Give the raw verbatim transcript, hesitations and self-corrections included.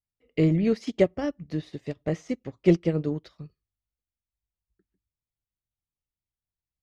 est lui aussi capable de se faire passer pour quelqu'un d'autre.